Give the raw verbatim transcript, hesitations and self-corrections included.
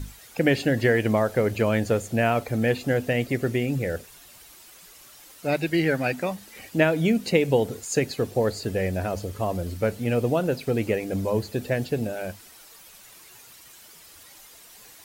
Commissioner Jerry DeMarco joins us now. Commissioner, thank you for being here. Glad to be here, Michael. Now, you tabled six reports today in the House of Commons, but, you know, the one that's really getting the most attention, uh,